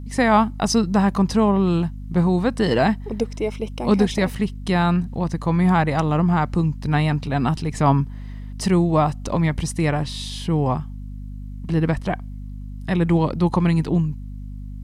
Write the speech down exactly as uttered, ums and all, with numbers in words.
Så ja, alltså det här kontrollbehovet i det. Och duktiga flickan. Och duktiga kanske. Flickan återkommer ju här i alla de här punkterna egentligen. Att liksom tro att om jag presterar så blir det bättre. Eller då, då kommer inget ont